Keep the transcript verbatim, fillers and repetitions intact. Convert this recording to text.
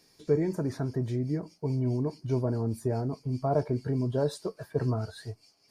Dall'esperienza di Sant'Egidio ognuno, giovane o anziano, impara che il primo gesto è fermarsi.